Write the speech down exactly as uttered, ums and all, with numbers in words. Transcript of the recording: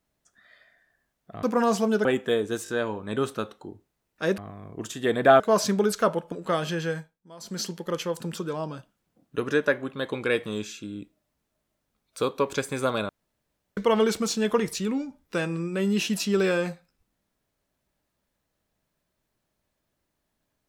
A to pro nás hlavně tak... ze svého nedostatku. A je to a určitě nedá... taková symbolická podpora ukáže, že má smysl pokračovat v tom, co děláme. Dobře, tak buďme konkrétnější. Co to přesně znamená? Připravili jsme si několik cílů. Ten nejnižší cíl je